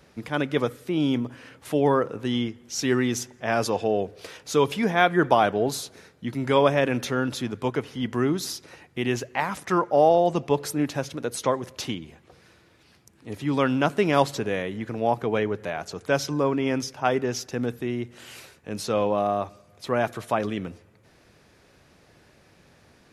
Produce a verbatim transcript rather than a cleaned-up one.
and kind of give a theme for the series as a whole. So if you have your Bibles, you can go ahead and turn to the book of Hebrews. It is after all the books in the New Testament that start with T. If you learn nothing else today, you can walk away with that. So Thessalonians, Titus, Timothy, and so uh, it's right after Philemon.